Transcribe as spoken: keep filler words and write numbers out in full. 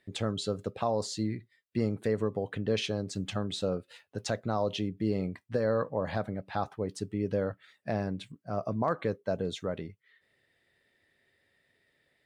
in terms of the policy being favorable conditions, in terms of the technology being there or having a pathway to be there, and uh, a market that is ready.